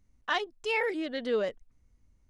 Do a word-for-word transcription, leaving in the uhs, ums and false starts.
I dare you to do it.